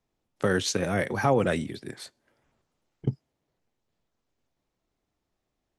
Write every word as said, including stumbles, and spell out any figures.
First, say, all right, well, how would I use this?